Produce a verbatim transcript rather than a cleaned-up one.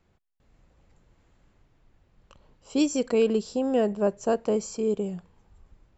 физика или химия двадцатая серия